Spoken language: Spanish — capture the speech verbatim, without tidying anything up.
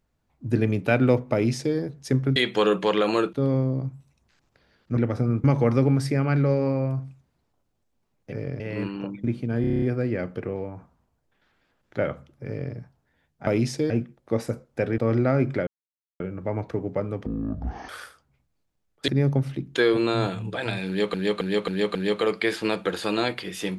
delimitar los países, siempre Sí, por, por la muerte. esto no le pasa. No me acuerdo cómo se llaman los eh, pueblos Mm, originarios de allá, pero claro, eh, países hay cosas terribles en todos lados y claro, nos vamos preocupando por... He tenido conflicto de una, con... bueno, yo, yo, yo, yo, yo creo que es una persona que siempre